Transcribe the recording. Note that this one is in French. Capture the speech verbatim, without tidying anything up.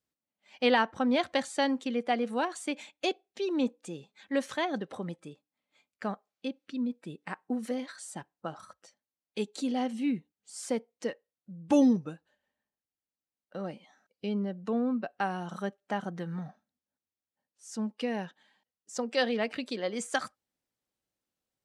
Et la première personne qu'il est allé voir, c'est Épiméthée, le frère de Prométhée. Quand Épiméthée a ouvert sa porte et qu'il a vu cette bombe, ouais, une bombe à retardement, son cœur, son cœur, il a cru qu'il allait sortir.